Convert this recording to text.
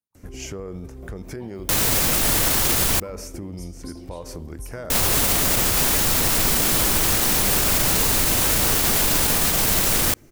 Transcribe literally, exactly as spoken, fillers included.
should continue the best students it possibly can.